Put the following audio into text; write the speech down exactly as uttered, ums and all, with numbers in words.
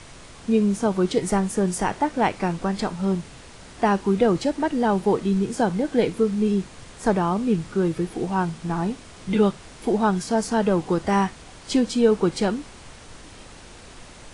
Nhưng so với chuyện Giang Sơn xã tắc lại càng quan trọng hơn. Ta cúi đầu chớp mắt lau vội đi những giọt nước lệ vương mi, sau đó mỉm cười với phụ hoàng, nói, được. Phụ hoàng xoa xoa đầu của ta, chiêu chiêu của trẫm,